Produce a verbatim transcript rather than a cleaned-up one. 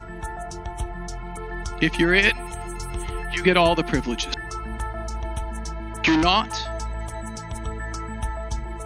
If you're it, you get all the privileges. If you're not,